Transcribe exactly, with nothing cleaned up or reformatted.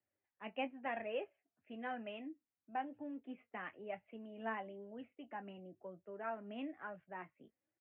Aquests darrers, finalment, van conquistar i assimilar lingüísticament i culturalment als daci.